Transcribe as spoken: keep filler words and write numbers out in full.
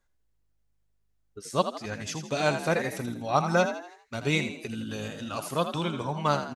بالضبط، يعني شوف بقى الفرق في المعاملة ما بين ال الأفراد دول اللي هم